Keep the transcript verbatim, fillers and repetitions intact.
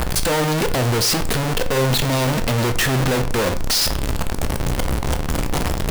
Story of the Secret Old Man and the Two Black Birds.